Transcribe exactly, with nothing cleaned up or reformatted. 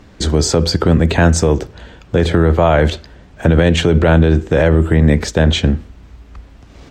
was subsequently cancelled, later revived, and eventually branded the Evergreen Extension.